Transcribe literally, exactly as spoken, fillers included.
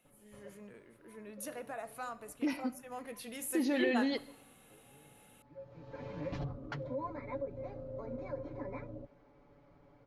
Je, je, ne, je ne dirai pas la fin parce qu'il faut absolument que tu lises ce film. Je le lis.